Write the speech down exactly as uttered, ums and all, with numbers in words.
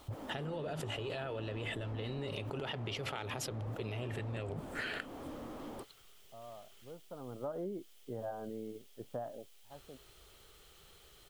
هل هو بقى في الحقيقة ولا بيحلم؟ لان كل واحد بيشوفها على حسب النهاية اللي في دماغه. اه بص انا من رايي يعني حاسس